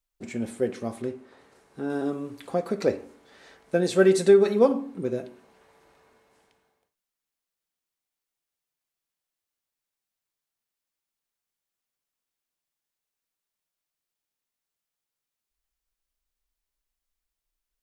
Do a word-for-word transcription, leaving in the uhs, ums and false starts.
temperature in a fridge roughly, um, quite quickly. Then it's ready to do what you want with it.